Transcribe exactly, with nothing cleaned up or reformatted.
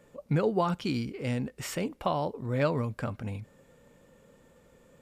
Milwaukee and Saint Paul Railroad Company.